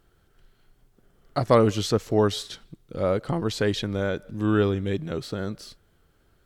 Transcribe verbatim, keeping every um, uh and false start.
I thought it was just a forced uh, conversation that really made no sense.